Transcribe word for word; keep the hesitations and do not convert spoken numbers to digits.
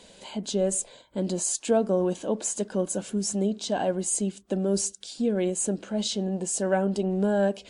hedges, and a struggle with obstacles of whose nature I received the most curious impression in the surrounding murk,